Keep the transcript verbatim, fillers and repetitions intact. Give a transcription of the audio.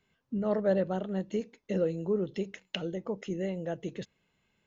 Nor bere barnetik edo ingurutik taldeko kideengatik ezagutzen da.